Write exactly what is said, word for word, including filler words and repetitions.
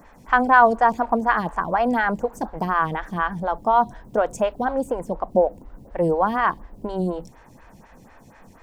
ทางเราจะทำความสะอาดสระว่ายน้ำทุกสัปดาห์นะคะแล้วก็ตรวจเช็คว่ามีสิ่งสกปรกหรือว่ามี